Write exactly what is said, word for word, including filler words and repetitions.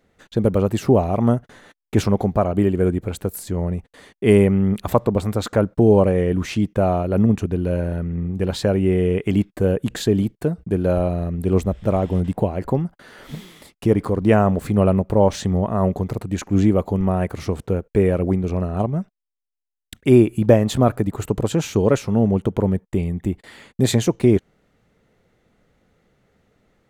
sempre basati su A R M, che sono comparabili a livello di prestazioni. E mh, ha fatto abbastanza scalpore l'uscita, l'annuncio del, mh, della serie Elite X Elite della, dello Snapdragon di Qualcomm, che ricordiamo fino all'anno prossimo ha un contratto di esclusiva con Microsoft per Windows on A R M, e i benchmark di questo processore sono molto promettenti, nel senso che